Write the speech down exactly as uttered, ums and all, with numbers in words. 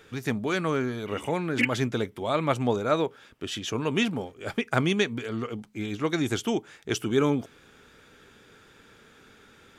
Dicen, bueno, eh, Rejón es más intelectual, más moderado, pero si son lo mismo. A mí, a mí me, es lo que dices tú, estuvieron...